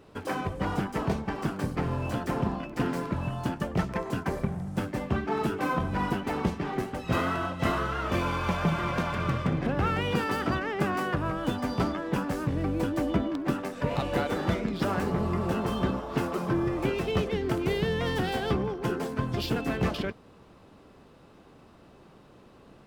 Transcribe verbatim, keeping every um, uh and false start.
Nothing I should